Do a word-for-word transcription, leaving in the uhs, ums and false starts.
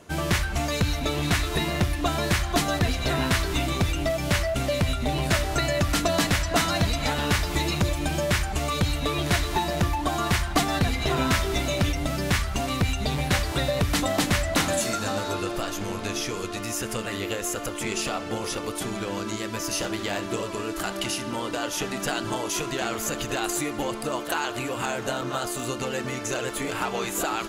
دیدی ستاره یه قصتم توی شب مر، شب و طولانیه مثل شب یلدا، دورت خط کشید مادر شدی تنها شدی عروسکی دست توی باطلاق غرقی و هر دم محسوزا داره میگذره توی هوای سرد.